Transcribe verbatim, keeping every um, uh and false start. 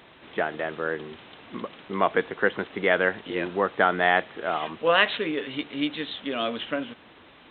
John Denver and Muppets of Christmas Together. Yeah. You worked on that. Um, well, actually, he he just, you know, I was friends with